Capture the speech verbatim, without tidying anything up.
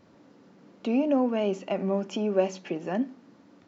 do you know where is Admiralty West Prison